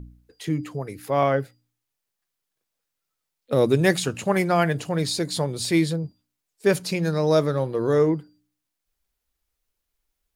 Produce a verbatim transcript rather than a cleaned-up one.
two twenty-five. Uh, the Knicks are twenty-nine and twenty-six on the season, fifteen and eleven on the road.